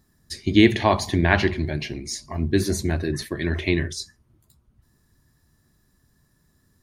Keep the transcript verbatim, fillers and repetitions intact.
He gave talks to magic conventions on business methods for entertainers.